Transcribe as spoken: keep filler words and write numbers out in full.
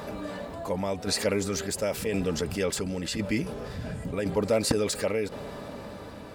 com altres carrers doncs, que està fent doncs, aquí al seu municipi, la importància dels carrers